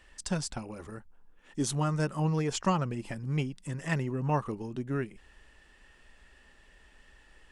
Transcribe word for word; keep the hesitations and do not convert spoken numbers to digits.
This test, however, is one that only astronomy can meet in any remarkable degree.